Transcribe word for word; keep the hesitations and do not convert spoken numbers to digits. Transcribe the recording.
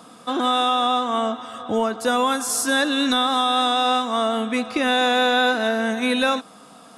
وتوسلنا بك إلى